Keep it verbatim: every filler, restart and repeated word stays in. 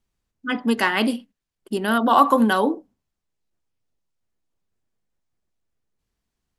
hai mươi cái đi thì nó bỏ công nấu.